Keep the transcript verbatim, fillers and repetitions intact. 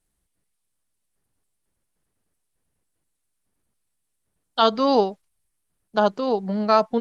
나도, 나도 뭔가